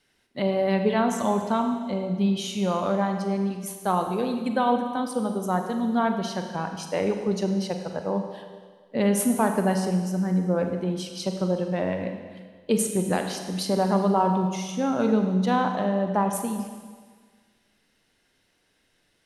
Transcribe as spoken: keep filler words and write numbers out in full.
Eee, biraz ortam, eee, değişiyor. Öğrencilerin ilgisi dağılıyor. İlgi dağıldıktan sonra da zaten onlar da şaka, işte, yok hocanın şakaları, o, eee, sınıf arkadaşlarımızın, hani, böyle değişik şakaları ve espriler, işte, bir şeyler havalarda uçuşuyor. Öyle olunca, eee, derse il